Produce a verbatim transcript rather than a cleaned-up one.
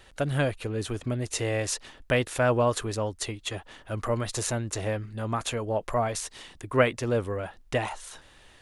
Then Hercules, with many tears, bade farewell to his old teacher, and promised to send to him, no matter at what price, the great deliverer, Death.